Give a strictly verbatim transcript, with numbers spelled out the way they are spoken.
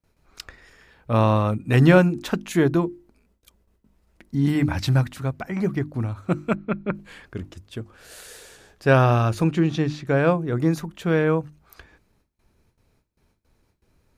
어, 내년 첫 주에도 이 마지막 주가 빨리 오겠구나. 그렇겠죠. 자, 송준신 씨가요. 여긴 속초예요.